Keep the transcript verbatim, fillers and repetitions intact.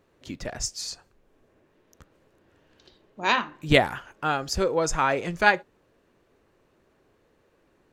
Q tests. Wow. Yeah. Um, so it was high. In fact,